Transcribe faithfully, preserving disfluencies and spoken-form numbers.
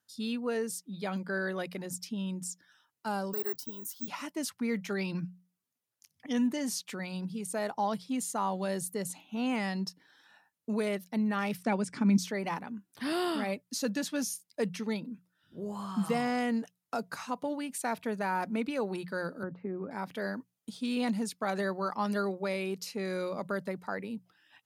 he was younger, like in his teens, uh, later teens, he had this weird dream. In this dream, he said all he saw was this hand with a knife that was coming straight at him, right? So this was a dream. Wow. Then a couple weeks after that, maybe a week or, or two after, he and his brother were on their way to a birthday party.